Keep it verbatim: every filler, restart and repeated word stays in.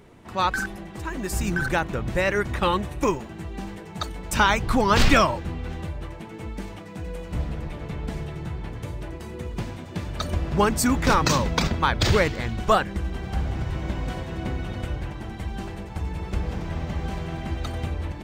Pops, time to see who's got the better kung fu. Taekwondo. One two combo, my bread and butter.